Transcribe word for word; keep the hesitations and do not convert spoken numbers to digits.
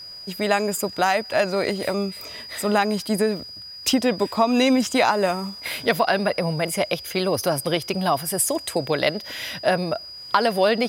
Wie lange es so bleibt, also ich, ähm, solange ich diese Titel bekomme, nehme ich die alle. Ja, vor allem, weil im Moment ist ja echt viel los. Du hast einen richtigen Lauf. Es ist so turbulent. Ähm, alle wollen dich.